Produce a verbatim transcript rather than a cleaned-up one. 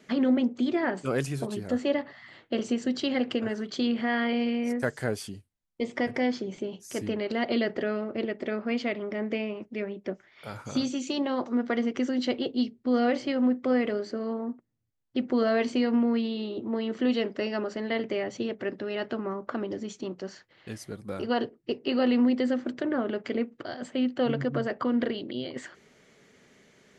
Ay, no, mentiras. No, él sí es Obito Uchiha. sí era, él sí es Uchiha, el que no es Uchiha Es es, Kakashi. es Kakashi, sí, que Sí. tiene la- el otro, el otro ojo de Sharingan de, de Obito. Sí, Ajá. sí, sí, no, me parece que es un Sha- y, y pudo haber sido muy poderoso y pudo haber sido muy, muy influyente, digamos, en la aldea si de pronto hubiera tomado caminos distintos. Es verdad. Igual, i- igual y muy desafortunado lo que le pasa y todo lo que Ujú. pasa con Rin y eso.